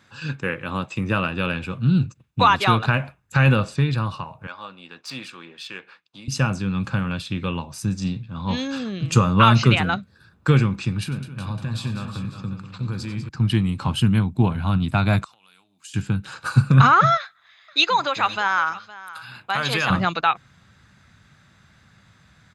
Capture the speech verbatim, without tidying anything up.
对，然后停下来，教练说：“嗯，你的车开开的非常好，然后你的技术也是一下子就能看出来是一个老司机，然后转弯各种各种平顺，然后但是呢，很很很可惜，同学你考试没有过，然后你大概扣了有五十分啊，一共多少分啊？完全想象不到。”